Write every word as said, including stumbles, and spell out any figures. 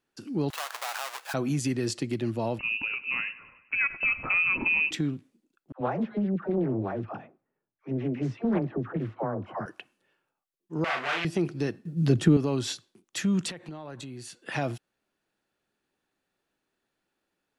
We'll talk about how, how easy it is to get involved. To why did you bring your Wi-Fi? I mean, they seem like they're pretty far apart. Rob, why do you think that the two of those two technologies have